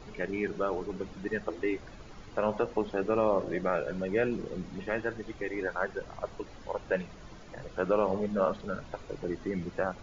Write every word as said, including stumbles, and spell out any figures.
كارير بقى واظبط الدنيا. طب ليه؟ فانا قلت ادخل صيدله، يبقى المجال مش عايز ابني فيه كارير، انا عايز ادخل في حوارات تانيه. يعني صيدله هم ان اصلا افتح صيدليتين بتاع